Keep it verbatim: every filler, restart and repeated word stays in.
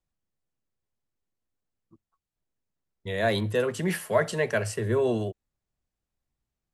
É, a Inter é um time forte, né, cara? Você vê o,